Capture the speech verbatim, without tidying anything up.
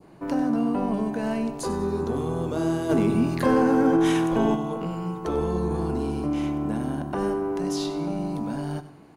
たのがいつの間にか本当になってしまう